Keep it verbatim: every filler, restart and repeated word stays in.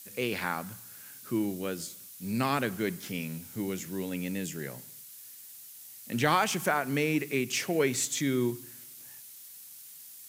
Ahab, who was not a good king who was ruling in Israel. And Jehoshaphat made a choice to